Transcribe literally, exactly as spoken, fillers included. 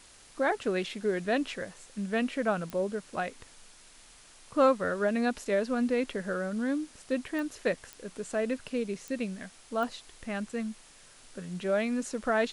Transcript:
Gradually she grew adventurous, and ventured on a bolder flight. Clover, running upstairs one day to her own room, stood transfixed at the sight of Katy sitting there, flushed, panting, but enjoying the surprise